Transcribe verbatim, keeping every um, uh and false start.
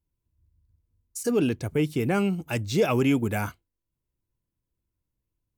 Zubin littattafai kenan ajiye a wuri guda.